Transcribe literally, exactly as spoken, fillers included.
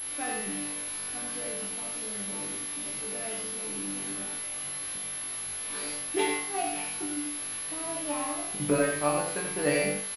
presidents, contrary to popular belief, but the guy is really never. But I caught them today.